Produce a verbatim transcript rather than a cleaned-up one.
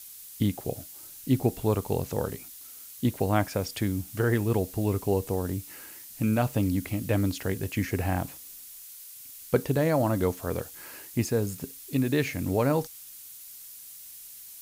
equal, equal political authority, equal access to very little political authority, and nothing you can't demonstrate that you should have. But today I want to go further. He says, in addition, what else?